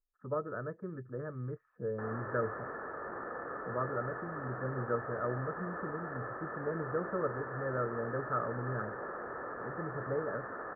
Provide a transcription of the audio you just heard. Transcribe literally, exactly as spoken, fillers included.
في بعض الأماكن بتلاقيها مش مش دوشة، في بعض الأماكن بتلاقيها مش دوشة، أو مثلا ممكن نقول ستين في المية مش دوشة وأربعين في المية دو- يعني دوشة أو مدينة عادي. أنت مش هتلاقي